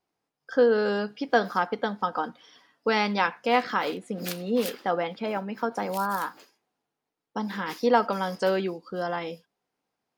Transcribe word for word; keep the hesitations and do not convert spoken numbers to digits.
คือพี่เติงคะพี่เติงฟังก่อนแวนอยากแก้ไขสิ่งนี้แต่แวนแค่ยังไม่เข้าใจว่าปัญหาที่เรากำลังเจออยู่คืออะไร